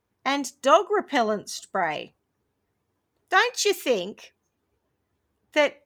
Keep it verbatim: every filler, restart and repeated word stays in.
and dog repellent spray. Don't you think that